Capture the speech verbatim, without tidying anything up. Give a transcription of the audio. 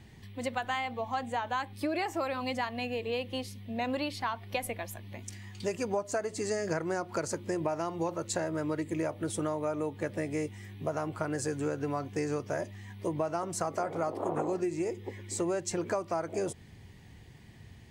मुझे पता है बहुत ज़्यादा क्यूरियस हो रहे होंगे जानने के लिए कि मेमोरी शार्प कैसे कर सकते हैं। देखिए बहुत सारी चीज़ें घर में आप कर सकते हैं। बादाम बहुत अच्छा है मेमोरी के लिए। आपने सुना होगा लोग कहते हैं कि बादाम खाने से जो है दिमाग तेज़ होता है। तो बादाम सात आठ रात को भिगो दीजिए, सुबह छिलका उतार के